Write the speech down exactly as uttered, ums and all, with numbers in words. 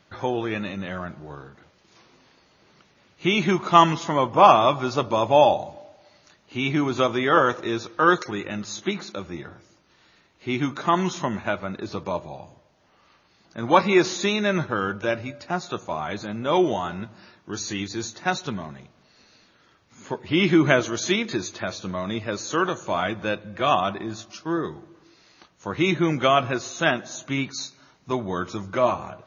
holy and inerrant word. He who comes from above is above all. He who is of the earth is earthly and speaks of the earth. He who comes from heaven is above all. And what he has seen and heard, that he testifies, and no one receives his testimony. For he who has received his testimony has certified that God is true. For he whom God has sent speaks the words of God.